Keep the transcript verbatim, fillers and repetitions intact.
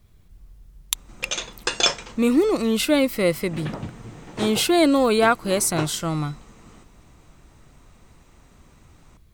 Mehunu nhwiren fɛɛfɛ bi. Nhwiren no reyɛ akɔyɛ sɛnsoroma.